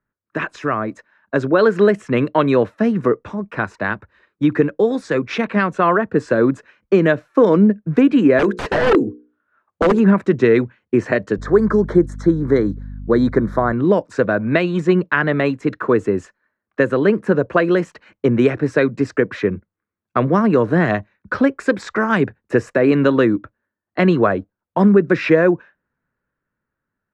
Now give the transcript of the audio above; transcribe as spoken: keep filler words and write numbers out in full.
That's right. As well as listening on your favourite podcast app, you can also check out our episodes in a fun video too. All you have to do is head to Twinkle Kids T V, where you can find lots of amazing animated quizzes. There's a link to the playlist in the episode description. And while you're there, click subscribe to stay in the loop. Anyway, on with the show.